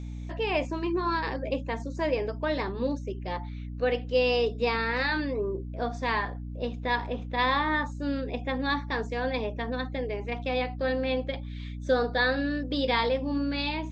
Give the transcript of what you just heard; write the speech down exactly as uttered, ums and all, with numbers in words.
Que eso mismo está sucediendo con la música, porque ya, mm, o sea, esta, estas, mm, estas nuevas canciones, estas nuevas tendencias que hay actualmente son tan virales un mes